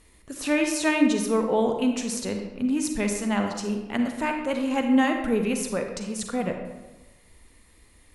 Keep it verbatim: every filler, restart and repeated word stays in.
The three strangers were all interested in his personality and the fact that he had no previous work to his credit.